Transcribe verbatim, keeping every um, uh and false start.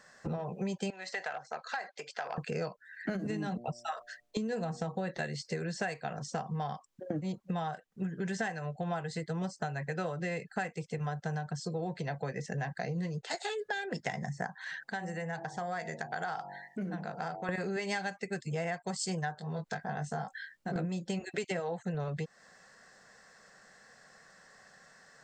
のミーティングしてたらさ、帰ってきたわけよ。で、なんかさ、犬がさ、吠えたりしてうるさいからさ、まあ、うん、まあ、うるさいのも困るしと思ってたんだけど、で、帰ってきてまたなんかすごい大きな声でさ、なんか犬にただいまみたいなさ、感じでなんか騒いでたから、うん、なんか、あ、これ上に上がってくるとややこしいなと思ったからさ、なんかミーティングビデオオフのビ